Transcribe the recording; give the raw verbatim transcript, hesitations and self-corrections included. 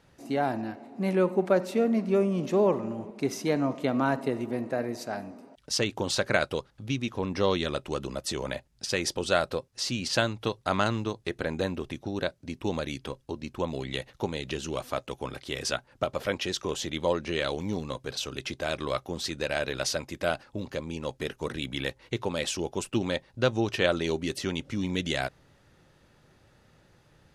Nelle occupazioni di ogni giorno che siano chiamati a diventare santi. Sei consacrato, vivi con gioia la tua donazione. Sei sposato, sii santo amando e prendendoti cura di tuo marito o di tua moglie, come Gesù ha fatto con la Chiesa. Papa Francesco si rivolge a ognuno per sollecitarlo a considerare la santità un cammino percorribile e, come è suo costume, dà voce alle obiezioni più immediate.